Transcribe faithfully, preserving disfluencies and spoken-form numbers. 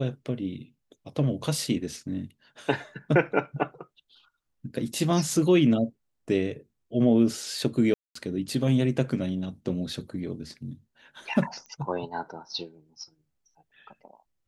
やっぱり頭おかしいですね。なんか一番すごいなって思う職業ですけど、一番やりたくないなって思う職業ですね。いや、すごいなとは自分もそういう方は。